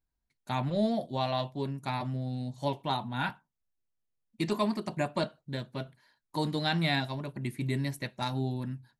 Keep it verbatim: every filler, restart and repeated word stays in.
Kamu walaupun kamu hold lama, itu kamu tetap dapat dapat keuntungannya, kamu dapat dividennya setiap tahun.